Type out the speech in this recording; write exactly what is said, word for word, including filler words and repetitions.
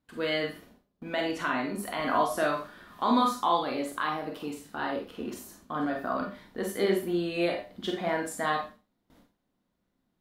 with many times, and also almost always I have a Casetify case on my phone. This is the Japan Snack